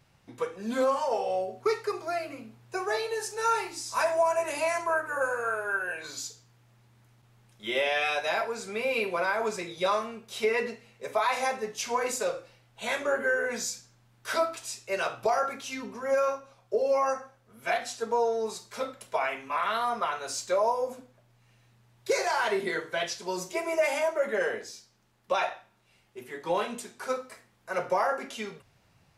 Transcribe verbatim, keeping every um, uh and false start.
But no! Quit complaining! The rain is nice! I wanted hamburgers! Yeah, that was me when I was a young kid. If I had the choice of hamburgers cooked in a barbecue grill or vegetables cooked by Mom on the stove, get out of here, vegetables! Give me the hamburgers! But if you're going to cook on a barbecue,